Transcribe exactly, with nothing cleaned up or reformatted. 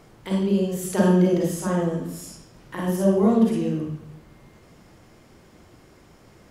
and being stunned into silence as a worldview.